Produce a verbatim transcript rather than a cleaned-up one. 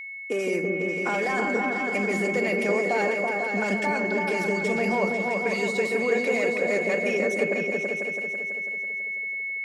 eh, hablando, en vez de tener que votar marcando, y que es mucho mejor. Pero yo estoy segura que Edgar Díaz, que